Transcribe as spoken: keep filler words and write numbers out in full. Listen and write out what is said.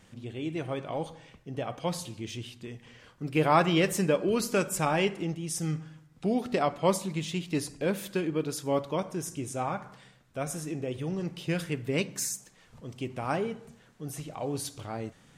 Die Rede heute auch in der Apostelgeschichte. Und gerade jetzt in der Osterzeit, in diesem Buch der Apostelgeschichte, ist öfter über das Wort Gottes gesagt, dass es in der jungen Kirche wächst und gedeiht und sich ausbreitet.